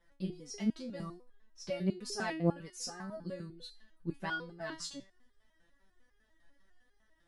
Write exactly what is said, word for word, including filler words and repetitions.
In his empty mill, standing beside one of its silent looms, we found the master.